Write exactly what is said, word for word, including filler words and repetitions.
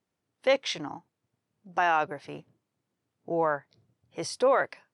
fictional, biography, or historic